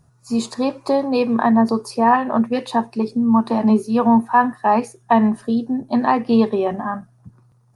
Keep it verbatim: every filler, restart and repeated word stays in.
Sie strebte neben einer sozialen und wirtschaftlichen Modernisierung Frankreichs einen Frieden in Algerien an.